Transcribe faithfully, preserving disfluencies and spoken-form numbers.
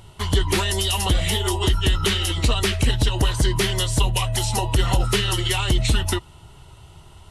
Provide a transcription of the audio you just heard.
Your granny, I'ma hit her with that belly. Trying to catch your ass at dinner so I can smoke your whole family. I ain't tripping.